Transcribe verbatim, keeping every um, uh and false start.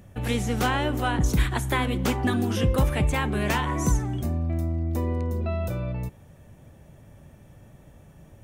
Призываю вас оставить быть на мужиков хотя бы раз.